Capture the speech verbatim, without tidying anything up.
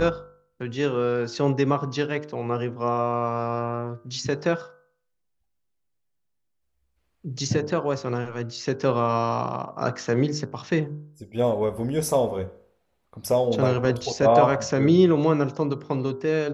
heures. Ça veut dire, euh, si on démarre direct, on arrivera à dix-sept heures. dix-sept heures, ouais, si on arrive à dix-sept heures à, à Ksamil, c'est parfait. C'est bien, ouais, vaut mieux ça en vrai. Comme ça, on Si on n'arrive arrive à pas trop dix-sept heures à tard. on peut- Ksamil, au moins on a le temps de prendre l'hôtel,